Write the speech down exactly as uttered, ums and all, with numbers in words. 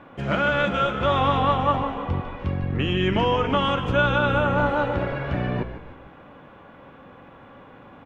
Mi mornar